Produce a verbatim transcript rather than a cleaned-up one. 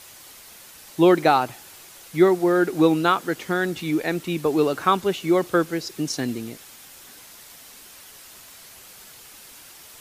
Lord God, your word will not return to you empty, but will accomplish your purpose in sending it.